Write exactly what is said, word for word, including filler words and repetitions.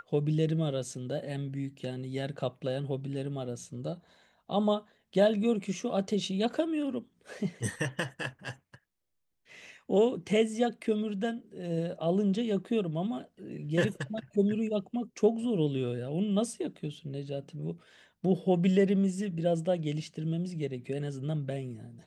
Hobilerim arasında en büyük, yani yer kaplayan hobilerim arasında. Ama gel gör ki şu ateşi yakamıyorum. O tez yak kömürden e, alınca yakıyorum ama e, geri kalan kömürü yakmak çok zor oluyor ya. Onu nasıl yakıyorsun Necati? Bu bu hobilerimizi biraz daha geliştirmemiz gerekiyor. En azından ben yani.